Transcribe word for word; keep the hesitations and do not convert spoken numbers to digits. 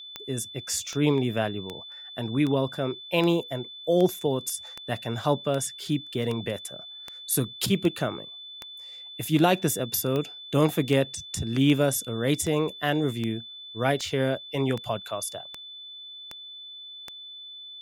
is extremely valuable, and we welcome any and all thoughts that can help us keep getting better. So keep it coming. If you like this episode, don't forget to leave us a rating and review right here in your podcast app.